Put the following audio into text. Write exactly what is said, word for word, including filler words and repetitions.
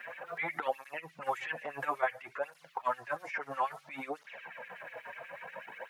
the dominant notion in the Vatican. Condom should not be used